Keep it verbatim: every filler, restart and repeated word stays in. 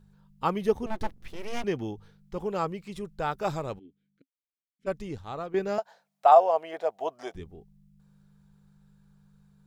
আমি যখন এটা ফিরিয়ে নেব তখন আমি কিছু টাকা হারাব। ব্যবসাটি হারাবে না, তাও আমি এটা বদলে দেব।